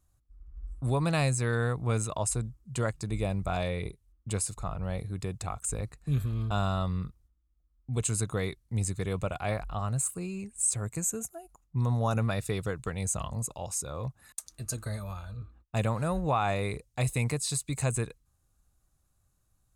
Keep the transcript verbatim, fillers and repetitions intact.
Womanizer was also directed again by Joseph Conrad, who did Toxic, mm-hmm. um, which was a great music video. But I honestly, Circus is like one of my favorite Britney songs also. It's a great one. I don't know why. I think it's just because it